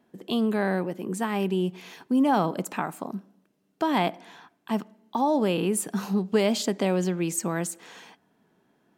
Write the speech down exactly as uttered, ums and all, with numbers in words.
with anger, with anxiety. We know it's powerful. But I've always wished that there was a resource